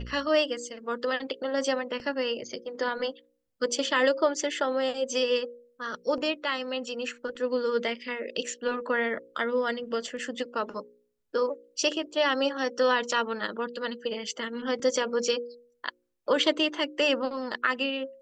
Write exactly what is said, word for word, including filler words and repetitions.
দেখা হয়ে গেছে, বর্তমান টেকনোলজি আমার দেখা হয়ে গেছে, কিন্তু আমি হচ্ছে শার্লক হোমসের সময়ে যে আহ, ওদের টাইমের জিনিসপত্রগুলো দেখার, এক্সপ্লোর করার আরো অনেক বছর সুযোগ পাবো। তো সেক্ষেত্রে আমি হয়তো আর যাব না বর্তমানে ফিরে আসতে, আমি হয়তো যাব যে আহ, ওর সাথেই থাকতে এবং আগের